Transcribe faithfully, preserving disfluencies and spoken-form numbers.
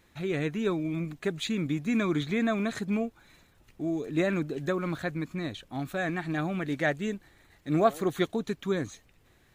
هي هذه ومكبشين بيدينا ورجلينا ونخدموا، ولانه الدوله ما خدمتناش، انفان نحن هما اللي قاعدين نوفروا في قوت التوانسه.